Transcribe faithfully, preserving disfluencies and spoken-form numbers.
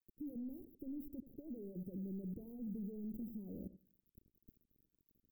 He had not finished a quarter of them when the dog began to howl.